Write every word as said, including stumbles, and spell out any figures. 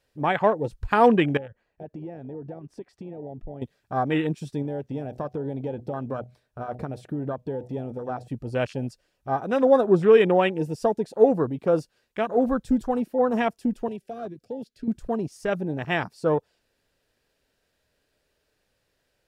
my heart was pounding there at the end. They were down sixteen at one point. Uh, made it interesting there at the end. I thought they were going to get it done, but uh, kind of screwed it up there at the end of their last few possessions. Uh, and then the one that was really annoying is the Celtics over, because got over two twenty-four and a half, two twenty-five. It closed two twenty-seven and a half. So